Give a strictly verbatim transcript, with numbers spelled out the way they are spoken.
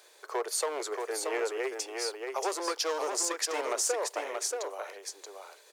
recorded songs with in the early eighties. I wasn't much older than sixteen myself, I hasten to add.